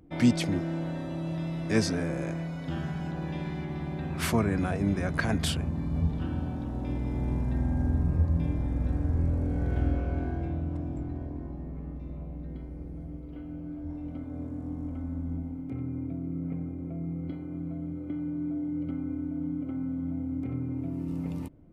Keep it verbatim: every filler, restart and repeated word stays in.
beat me as a foreigner in their country.